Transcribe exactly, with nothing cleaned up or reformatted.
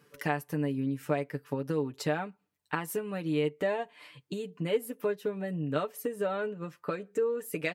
подкаста на Unify какво да уча. Аз съм Мариета и днес започваме нов сезон, в който сега